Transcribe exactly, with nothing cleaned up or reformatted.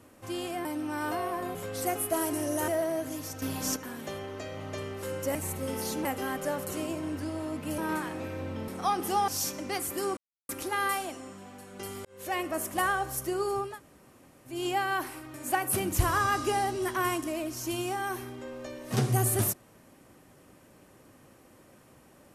Die einmal schätzt deine Lage richtig ein. Das ist Schmerz, auf den du gehst. Und so bist du klein. Frank, was glaubst du? Wir seit zehn Tagen eigentlich hier. Das ist